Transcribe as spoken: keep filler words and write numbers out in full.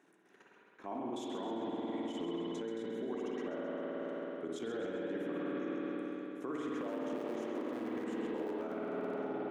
Kama was strong and huge, so it would take some force to travel, but Sarah had a different idea. First he tried to